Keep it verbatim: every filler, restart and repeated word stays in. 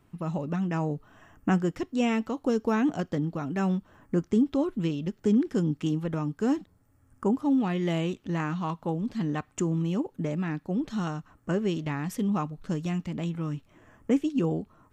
và hội ban đầu, mà người khách gia có quê quán ở tỉnh Quảng Đông được tiếng tốt vì đức tính cần kiệm và đoàn kết. Cũng không ngoại lệ là họ cũng thành lập chùa miếu để mà cúng thờ bởi vì đã sinh hoạt một thời gian tại đây rồi. Lấy ví dụ,